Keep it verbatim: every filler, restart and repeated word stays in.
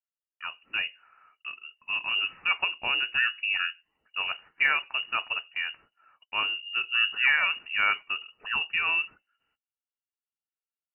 Okay. On the second on the deck here, so here puts up like this. On the, the years, you have the C P Us.